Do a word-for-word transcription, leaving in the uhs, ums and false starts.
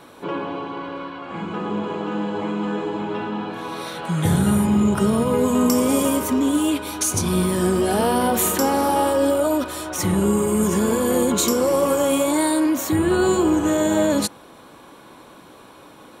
None go with me, still I follow through the joy and through